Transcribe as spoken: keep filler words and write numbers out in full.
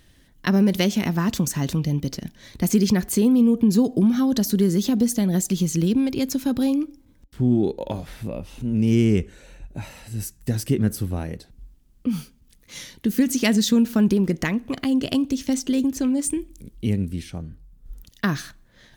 Aber mit welcher Erwartungshaltung denn bitte? Dass sie dich nach zehn Minuten so umhaut, dass du dir sicher bist, dein restliches Leben mit ihr zu verbringen? Puh, oh, nee, das, das geht mir zu weit. Du fühlst dich also schon von dem Gedanken eingeengt, dich festlegen zu müssen? Irgendwie schon. Ach,